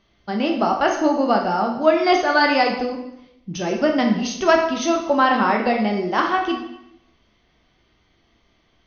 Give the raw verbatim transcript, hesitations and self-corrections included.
ಮನೆಗ್ ವಾಪಸ್ ಹೋಗೋವಾಗ ಒಳ್ಳೆ ಸವಾರಿ ಆಯ್ತು. ಡ್ರೈವರ್ ನಂಗಿಷ್ಟವಾದ್ ಕಿಶೋರ್ ಕುಮಾರ್ ಹಾಡ್ಗಳ್ನೆಲ್ಲ ಹಾಕಿದ.